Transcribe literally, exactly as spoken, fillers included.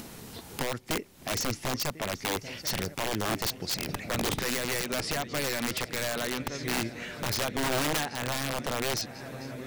porte a esa instancia para que se repare lo antes posible. Cuando usted ya había ido a Aciapa, ya había dicho que era el ayuntamiento. Sí, o sea, como ahora hará otra vez